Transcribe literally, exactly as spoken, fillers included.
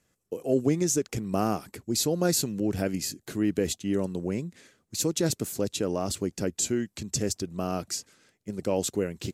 or wingers that can mark. We saw Mason Wood have his career best year on the wing. We saw Jasper Fletcher last week take two contested marks in the goal square and kick